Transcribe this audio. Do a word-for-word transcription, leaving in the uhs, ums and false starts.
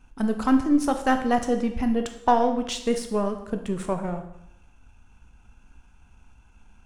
On the contents of that letter depended all which this world could do for her.